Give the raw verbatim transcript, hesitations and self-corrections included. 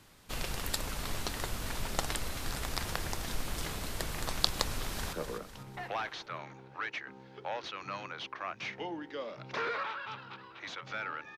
Cover up. Blackstone, Richard, also known as Crunch. Beauregard. He's a veteran,